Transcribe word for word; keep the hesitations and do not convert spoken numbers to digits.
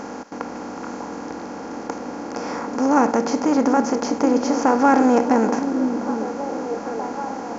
влад а четыре двадцать четыре часа в армии and